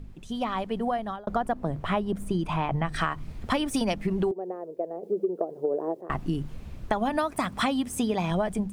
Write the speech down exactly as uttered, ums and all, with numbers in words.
ที่ย้ายไปด้วยเนาะแล้วก็จะเปิดไพ่ยิปซีแทนนะคะไพ่ยิปซีเนี่ยพิมพ์ดูมานานเหมือนกันนะจริงๆก่อนโหราศาสตร์อีกแต่ว่านอกจากไพ่ยิปซีแล้วอะจริง